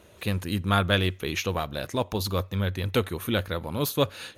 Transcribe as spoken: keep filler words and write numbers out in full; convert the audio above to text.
itt már belépve is tovább lehet lapozgatni, mert ilyen tök jó fülekre van osztva,